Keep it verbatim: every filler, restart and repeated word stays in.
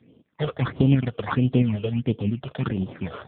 Estas cuestiones representan un evento político religioso.